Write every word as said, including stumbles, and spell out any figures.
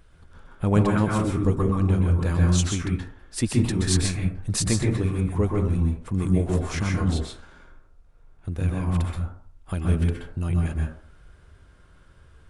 I went out through the broken window and down the street, seeking to escape, instinctively and gropingly, from the awful shambles. And thereafter, I lived nightmare.